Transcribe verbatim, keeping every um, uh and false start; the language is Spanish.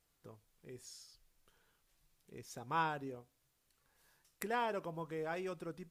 Es, es Samario. Claro, como que hay otro tipo